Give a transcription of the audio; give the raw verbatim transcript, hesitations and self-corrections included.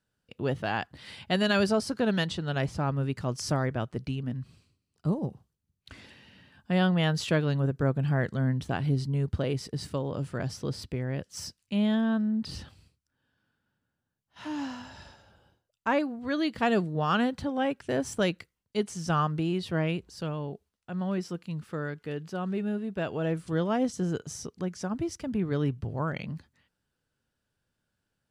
with that. And then I was also going to mention that I saw a movie called Sorry About the Demon. Oh. A young man struggling with a broken heart learns that his new place is full of restless spirits. And I really kind of wanted to like this. Like, it's zombies, right? So I'm always looking for a good zombie movie. But what I've realized is that, like, zombies can be really boring.